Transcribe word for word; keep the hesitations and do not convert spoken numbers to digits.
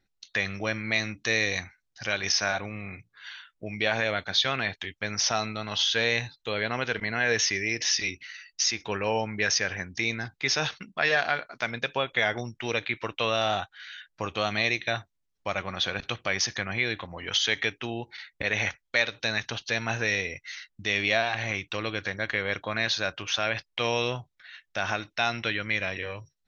tengo en mente realizar un, un viaje de vacaciones. Estoy pensando, no sé, todavía no me termino de decidir si, si Colombia, si Argentina. Quizás vaya, a- también te puede que haga un tour aquí por toda, por toda América para conocer estos países que no he ido. Y como yo sé que tú eres experta en estos temas de, de viajes y todo lo que tenga que ver con eso, o sea, tú sabes todo, estás al tanto. Yo, mira, yo